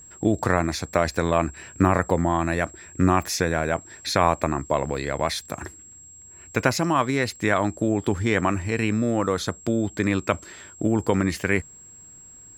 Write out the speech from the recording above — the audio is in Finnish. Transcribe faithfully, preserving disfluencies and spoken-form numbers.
Ukrainassa taistellaan narkomaaneja, natseja ja saatananpalvojia vastaan. Tätä samaa viestiä on kuultu hieman eri muodoissa Putinilta. Ulkoministeri